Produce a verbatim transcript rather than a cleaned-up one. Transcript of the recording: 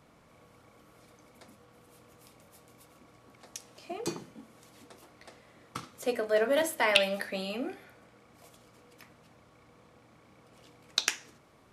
Okay. Take a little bit of styling cream.